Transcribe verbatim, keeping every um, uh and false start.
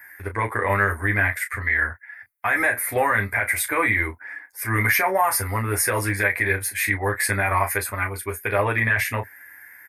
the broker owner of Remax Premier. I met Florin Patrascoiu through Michelle Lawson, one of the sales executives. She works in that office when I was with Fidelity National.